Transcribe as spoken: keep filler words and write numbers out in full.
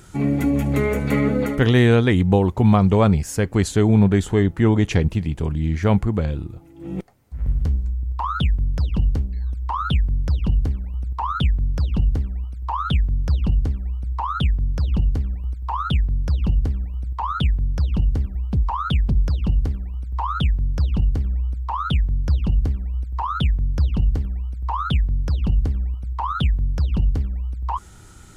Per le label Commando Vanessa, e questo è uno dei suoi più recenti titoli, Jean Plus Belle.